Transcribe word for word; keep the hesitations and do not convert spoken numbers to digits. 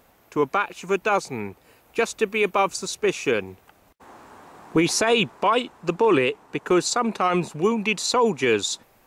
to a batch of a dozen, just to be above suspicion. We say bite the bullet because sometimes wounded soldiers